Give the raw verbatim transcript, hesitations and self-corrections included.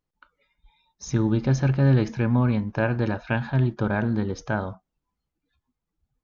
Se ubica cerca del extremo oriental de la franja litoral del estado.